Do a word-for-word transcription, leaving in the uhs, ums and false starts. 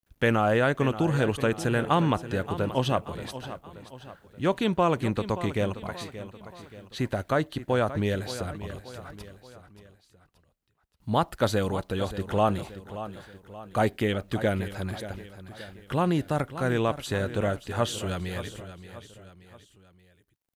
Pena ei aikonut urheilusta itselleen ammattia, kuten osa pojista. Jokin palkinto toki kelpaisi. Sitä kaikki pojat mielessään odottivat. Matkaseuruetta johti Klani. Kaikki eivät tykänneet hänestä. Klani tarkkaili lapsia ja töräytti hassuja mielipiteitä.